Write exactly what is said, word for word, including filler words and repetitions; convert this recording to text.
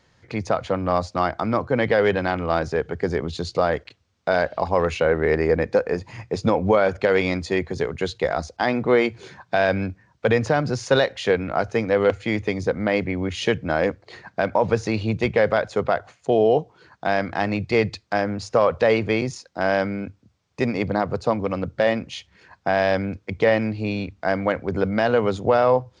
touch on last night. I'm not going to go in and analyse it because it was just like uh, a horror show, really, and it it's not worth going into because it will just get us angry. Um, but in terms of selection, I think there were a few things that maybe we should know. Um, obviously, he did go back to a back four, um, and he did um, start Davies. Um, didn't even have Vertonghen on the bench. Um, again, he um, went with Lamela as well.